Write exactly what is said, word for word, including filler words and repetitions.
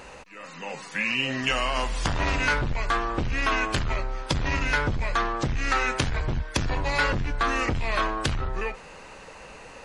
Novinha.